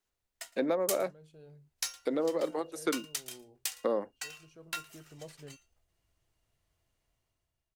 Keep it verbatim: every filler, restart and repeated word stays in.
انما بقى ماشي. انما بقى بس انا المهندس شايف ال... له اه شايف له شغل كتير في مصر.